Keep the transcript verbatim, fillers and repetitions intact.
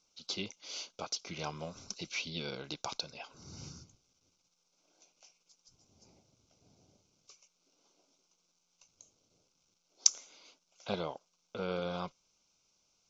particulièrement, et puis euh, les partenaires. Alors, euh, un